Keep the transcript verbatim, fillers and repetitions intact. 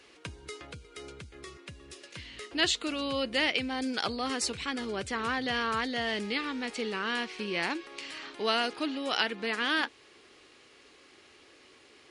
نشكر دائما الله سبحانه وتعالى على نعمة العافية، وكل أربعاء